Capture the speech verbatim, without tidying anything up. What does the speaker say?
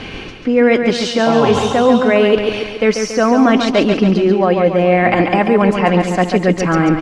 Spirit, the show is so great. There's so much that you can do while you're there, and everyone's having such a good time.